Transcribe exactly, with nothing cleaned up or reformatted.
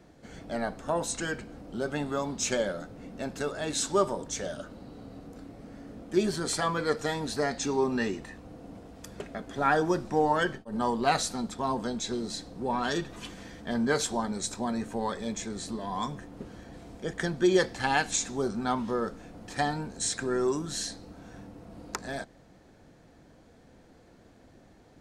an upholstered living room chair into a swivel chair. These are some of the things that you will need. A plywood board, no less than twelve inches wide, and this one is twenty-four inches long. It can be attached with number ten screws.